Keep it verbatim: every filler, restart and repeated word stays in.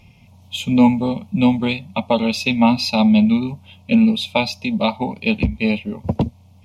Su nombre, nombre aparece más a menudo en los Fasti bajo el Imperio.